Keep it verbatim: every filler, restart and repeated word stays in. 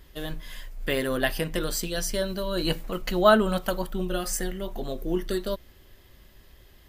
pero la gente lo sigue haciendo y es porque igual uno está acostumbrado a hacerlo como culto y todo.